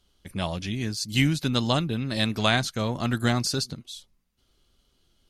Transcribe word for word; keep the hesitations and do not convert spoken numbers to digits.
Technology is used in the London and Glasgow underground systems.